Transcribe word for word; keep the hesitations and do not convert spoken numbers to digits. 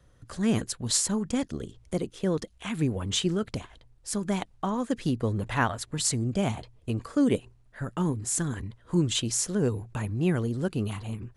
The glance was so deadly that it killed everyone she looked at, so that all the people in the palace were soon dead, including her own son, whom she slew by merely looking at him.